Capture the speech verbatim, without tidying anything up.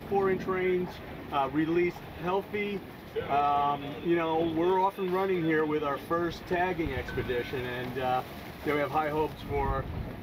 four inch range, uh, released healthy. Um, you know, we're off and running here with our first tagging expedition, and uh, you know, we have high hopes for